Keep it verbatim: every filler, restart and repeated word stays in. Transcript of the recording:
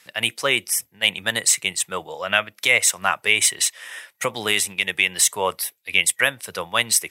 and he played ninety minutes against Millwall, and I would guess on that basis probably isn't going to be in the squad against Brentford on Wednesday.